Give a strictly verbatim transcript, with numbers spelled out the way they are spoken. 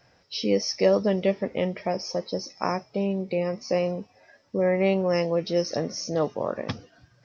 She is skilled in different interests such as acting, dancing, learning languages and snowboarding.